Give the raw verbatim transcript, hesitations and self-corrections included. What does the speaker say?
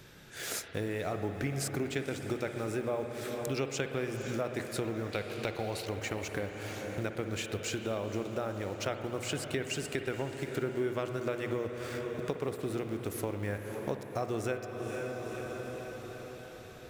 Albo Bean w skrócie też go tak nazywał. Dużo przekleństw dla tych, co lubią tak, taką ostrą książkę. Na pewno się to przyda. O Jordanie, o Chucku. No wszystkie, wszystkie te wątki, które były ważne dla niego, po prostu zrobił to w formie od A do Z.